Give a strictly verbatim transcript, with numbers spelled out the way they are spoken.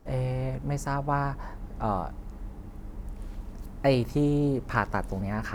เอ๊ะไม่ทราบว่าเอ่อไอ้ที่ผ่าตัดตรงเนี้ยครับ